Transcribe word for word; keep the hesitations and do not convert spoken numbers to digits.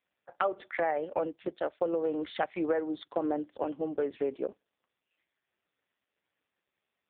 outcry on Twitter following Shafi Weru's comments on Homeboyz Radio.